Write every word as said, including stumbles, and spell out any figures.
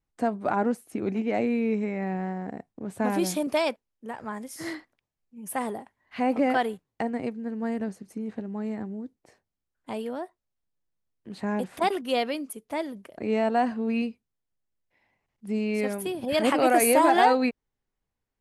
طب عروستي قوليلي اي آه، مفيش مساعدة. هنتات، لا معلش، سهلة. حاجة. فكري. انا ابن المية، لو سبتيني في المية اموت. ايوه. مش عارفة. التلج يا بنتي، التلج. يا لهوي. دي شفتي، هي حاجات الحاجات قريبة السهلة. قوي.